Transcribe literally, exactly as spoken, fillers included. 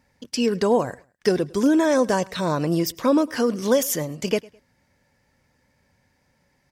to your door. Go to Blue Nile dot com and use promo code LISTEN to get...